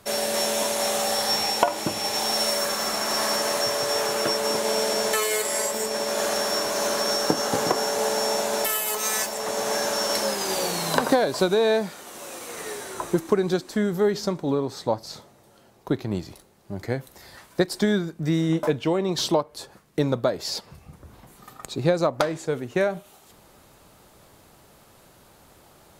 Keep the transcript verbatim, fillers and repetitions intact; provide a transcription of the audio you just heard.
Okay, so there we've put in just two very simple little slots, quick and easy. Okay, let's do the adjoining slot in the base. So here's our base over here.